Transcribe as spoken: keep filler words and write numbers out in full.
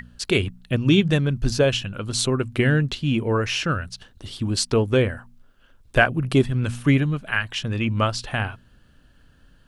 escape and leave them in possession of a sort of guarantee or assurance that he was still there. That would give him the freedom of action that he must have.